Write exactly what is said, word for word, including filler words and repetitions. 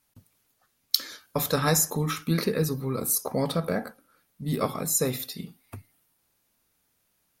Auf der High School spielte er sowohl als Quarterback wie auch als Safety.